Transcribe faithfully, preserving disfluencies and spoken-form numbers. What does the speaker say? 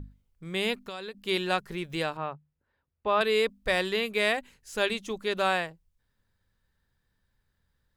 में कल्ल केला खरीदेआ हा पर एह् पैह्‌लें गै सड़ी चुके दा ऐ।